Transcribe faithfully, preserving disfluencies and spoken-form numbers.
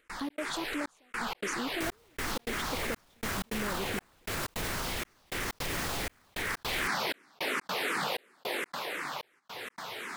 I will check myself after this evening.